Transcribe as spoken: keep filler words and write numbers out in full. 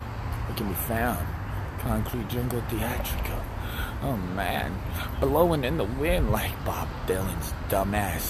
It can be found. Concrete Jungle Theatrical. Oh man. Blowing in the wind like Bob Dylan's dumbass.